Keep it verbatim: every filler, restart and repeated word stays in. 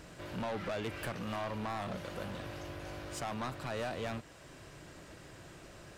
mau balik ke normal katanya, sama kayak yang